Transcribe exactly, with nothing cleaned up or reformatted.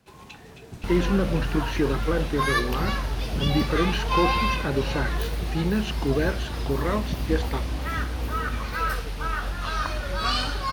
És una construcció de planta irregular amb diferents cossos adossats, tines, coberts, corrals i estables.